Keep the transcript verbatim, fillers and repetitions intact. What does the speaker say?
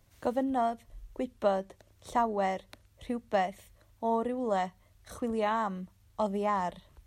Gofynnodd, gwybod, llawer, rhywbeth, o rywle, chwilio am, oddi ar.